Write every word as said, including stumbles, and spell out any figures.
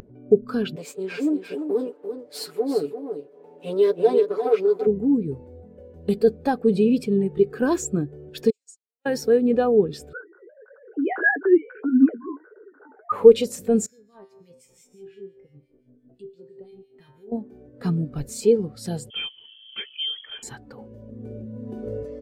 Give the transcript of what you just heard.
У каждой снежинки он, он свой, и ни одна не похожа на другую. Это так удивительно и прекрасно, что я скрываю свое недовольство. Я радуюсь небу. Хочется танцевать вместе со снежинками и благодарить того, кому под силу создать красоту.